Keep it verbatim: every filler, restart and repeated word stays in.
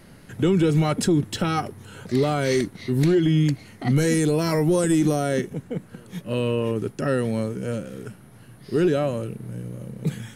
Them just my two top, like, really made a lot of money, like, uh, the third one, uh, really all of them, man.